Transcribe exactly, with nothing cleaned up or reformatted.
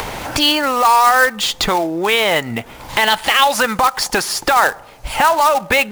Pretty large to win, and a thousand bucks to start. Hello, big